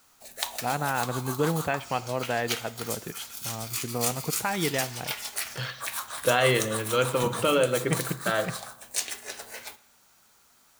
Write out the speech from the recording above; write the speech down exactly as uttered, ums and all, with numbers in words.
لا انا انا بالنسبه لي متعايش مع الحوار ده عادي لحد دلوقتي قشطه، ما مش اللي هو انا كنت عيل يعني عادي. تعين يعني لو انت مقتنع انك انت كنت عايش.